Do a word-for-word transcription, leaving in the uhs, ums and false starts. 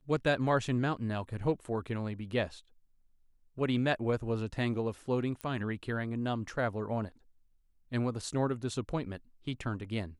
What that Martian mountain elk had hoped for can only be guessed. What he met with was a tangle of floating finery carrying a numbed traveler on it, and with a snort of disappointment, he turned again.